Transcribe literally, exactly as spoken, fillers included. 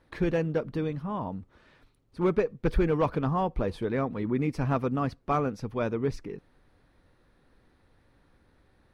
could end up doing harm. So we're a bit between a rock and a hard place, really, aren't we? We need to have a nice balance of where the risk is.